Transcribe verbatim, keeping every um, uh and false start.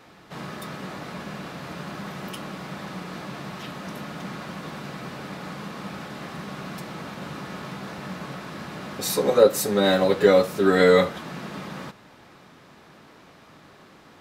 Some of that cement will go through.